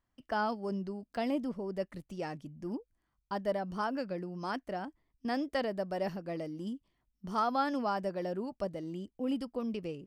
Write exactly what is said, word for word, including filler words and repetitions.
ಏಕಾ ಒಂದು ಕಳೆದುಹೋದ ಕೃತಿಯಾಗಿದ್ದು, ಅದರ ಭಾಗಗಳು ಮಾತ್ರ ನಂತರದ ಬರಹಗಳಲ್ಲಿ ಭಾವಾನುವಾದಗಳ ರೂಪದಲ್ಲಿ ಉಳಿದುಕೊಂಡಿವೆ.